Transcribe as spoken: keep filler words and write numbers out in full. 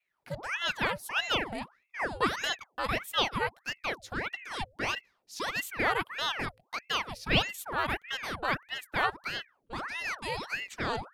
그동안 yarısını Bana olarak çok iyi. Şöyle sınarak ne? Şöyle sınarak ne? Bak biz de